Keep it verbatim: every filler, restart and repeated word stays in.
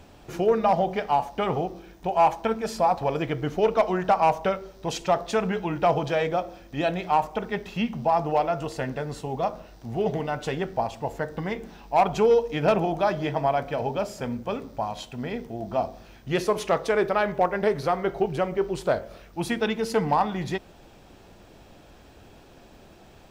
Before ना हो के आफ्टर हो, तो आफ्टर के साथ वाला देखिए बिफोर का उल्टा आफ्टर, तो स्ट्रक्चर भी उल्टा हो जाएगा, यानी आफ्टर के ठीक बाद वाला जो सेंटेंस होगा वो होना चाहिए पास्ट परफेक्ट में, और जो इधर होगा ये हमारा क्या होगा, सिंपल पास्ट में होगा। ये सब स्ट्रक्चर इतना इंपॉर्टेंट है, एग्जाम में खूब जम के पूछता है। उसी तरीके से मान लीजिए